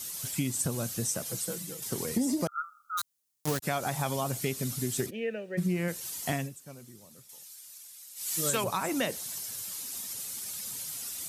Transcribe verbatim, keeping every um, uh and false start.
refuse to let this episode go to waste. But work out. I have a lot of faith in producer Ian over here, and it's going to be wonderful. Right. So I met